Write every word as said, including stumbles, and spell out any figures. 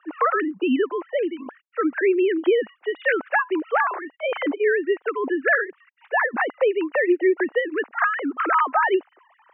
unbeatable savings. From premium gifts to show-stopping flowers and irresistible desserts. Start by saving thirty-three percent with Prime on all body